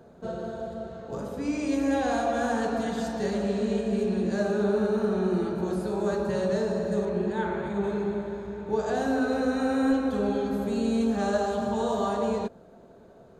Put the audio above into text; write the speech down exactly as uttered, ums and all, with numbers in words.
وفيها ما تشتهيه الأنفس وتلذ الأعين وأنتم فيها خالدون